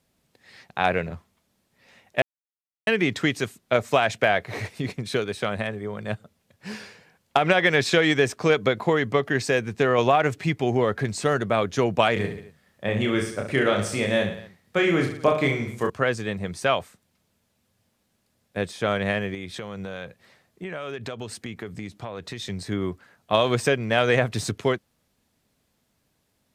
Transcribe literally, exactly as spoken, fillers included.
I don't know. Hannity tweets a, a flashback. You can show the Sean Hannity one now. I'm not going to show you this clip, but Cory Booker said that there are a lot of people who are concerned about Joe Biden, and he was appeared on C N N, but he was bucking for president himself. That's Sean Hannity showing the, you know, the double speak of these politicians who all of a sudden now they have to support